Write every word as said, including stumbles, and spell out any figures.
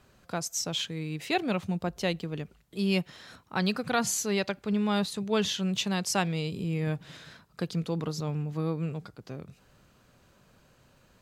Каст Саши и фермеров мы подтягивали. И они как раз, я так понимаю, все больше начинают сами и каким-то образом, вы, ну как это...